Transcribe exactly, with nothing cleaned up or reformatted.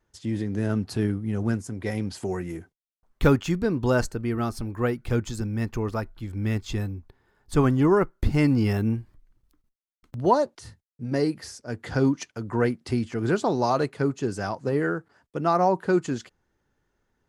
using them to, you know, win some games for you. Coach, you've been blessed to be around some great coaches and mentors like you've mentioned. So in your opinion, what makes a coach a great teacher? Because there's a lot of coaches out there, but not all coaches